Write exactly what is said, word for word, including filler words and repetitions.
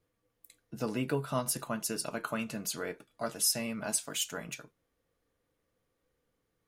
The legal consequences of acquaintance rape are the same as for stranger.